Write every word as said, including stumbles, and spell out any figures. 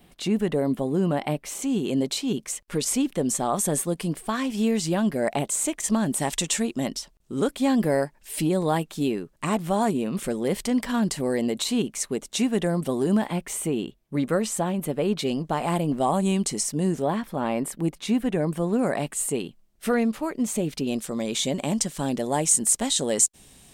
Juvederm Voluma X C in the cheeks perceived themselves as looking five years younger at six months after treatment. Look younger, feel like you. Add volume for lift and contour in the cheeks with Juvederm Voluma X C. Reverse signs of aging by adding volume to smooth laugh lines with Juvederm Volure X C. For important safety information and to find a licensed specialist,